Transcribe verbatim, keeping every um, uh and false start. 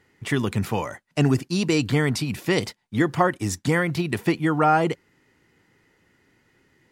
you're looking for. And with eBay Guaranteed Fit, your part is guaranteed to fit your ride